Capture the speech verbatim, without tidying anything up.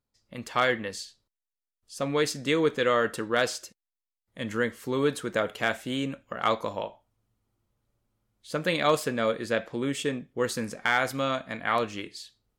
and tiredness. Some ways to deal with it are to rest and drink fluids without caffeine or alcohol. Something else to note is that pollution worsens asthma and allergies.